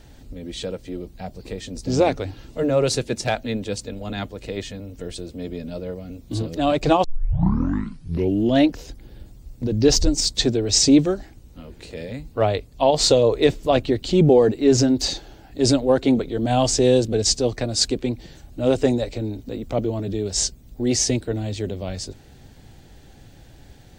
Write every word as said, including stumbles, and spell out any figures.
maybe shut a few applications down. Exactly. Or notice if it's happening just in one application versus maybe another one. Mm-hmm. So now it can also the length, the distance to the receiver. Okay. Right. Also, if like your keyboard isn't isn't working, but your mouse is, but it's still kind of skipping, another thing that can that you probably want to do is resynchronize your devices.